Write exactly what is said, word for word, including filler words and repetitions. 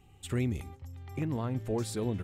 Streaming. Inline four-cylinder